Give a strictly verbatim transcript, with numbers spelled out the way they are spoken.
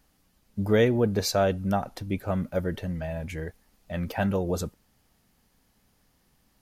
Gray would decide not to become Everton manager, and Kendall was appointed.